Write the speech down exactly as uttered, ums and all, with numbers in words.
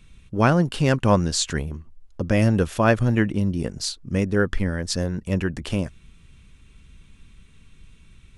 While encamped on this stream, a band of five hundred Indians made their appearance and entered the camp.